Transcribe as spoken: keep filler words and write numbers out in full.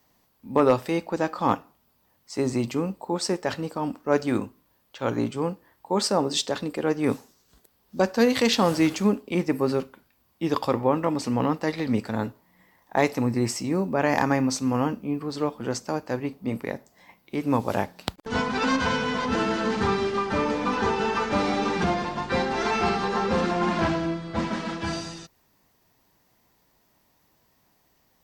مدافع کودکان. سیزده جون کورس تکنیک رادیو. چهارده جون کورس آموزش تکنیک رادیو. به تاریخ شانزده جون عید بزرگ عید قربان را مسلمانان تجلیل می کنند. هیئت مدیره سی او برای همه مسلمانان این روز را خجسته و تبریک می گوید. عید مبارک.